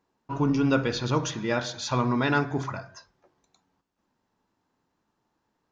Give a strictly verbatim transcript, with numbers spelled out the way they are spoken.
Al conjunt de peces auxiliars se l'anomena encofrat.